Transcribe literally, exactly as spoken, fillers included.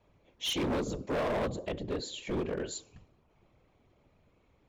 She was abroad at the Shooters.